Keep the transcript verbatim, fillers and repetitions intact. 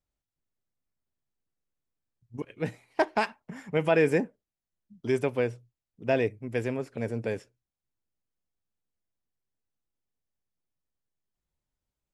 Bu- Me parece. Listo, pues. Dale, empecemos con eso entonces.